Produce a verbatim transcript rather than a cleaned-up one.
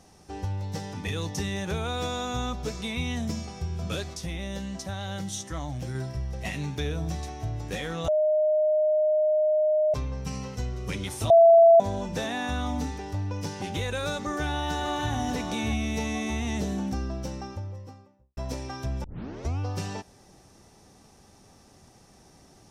Built it up again, but ten times stronger, and built their life. When you fall down, you get up right again.